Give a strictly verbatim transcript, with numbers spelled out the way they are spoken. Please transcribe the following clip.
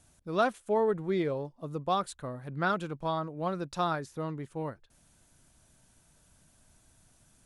The left forward wheel of the boxcar had mounted upon one of the ties thrown before it.